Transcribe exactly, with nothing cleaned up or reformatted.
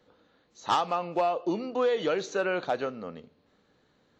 사망과 음부의 열쇠를 가졌노니